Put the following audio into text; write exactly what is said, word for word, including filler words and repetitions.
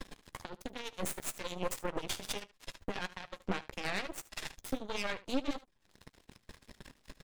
cultivate and sustain this relationship that I have with my parents, to where even if